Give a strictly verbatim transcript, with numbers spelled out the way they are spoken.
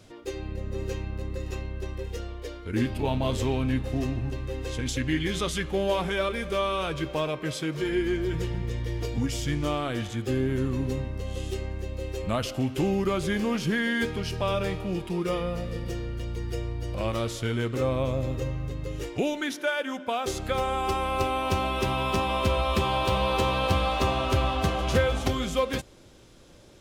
Rito amazônico sensibiliza-se com a realidade para perceber os sinais de Deus nas culturas e nos ritos para enculturar, para celebrar o mistério pascal. Jesus observa